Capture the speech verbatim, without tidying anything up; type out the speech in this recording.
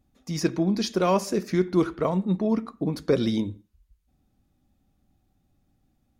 Dieser Bundesstraße führt durch Brandenburg und Berlin.